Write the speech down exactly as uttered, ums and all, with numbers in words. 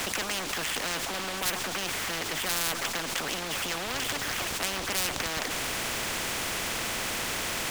medicamentos, como o Marco disse, já, portanto, inicia hoje. A entrega